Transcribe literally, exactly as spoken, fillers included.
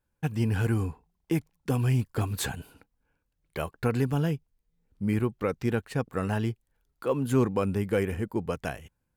दिनहरू एकदमै कम छन्। डाक्टरले मलाई मेरो प्रतिरक्षा प्रणाली कमजोर बन्दै गइरहेको बताए।